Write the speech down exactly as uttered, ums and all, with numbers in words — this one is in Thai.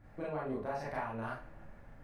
เป็นวันหยุดราชการนะ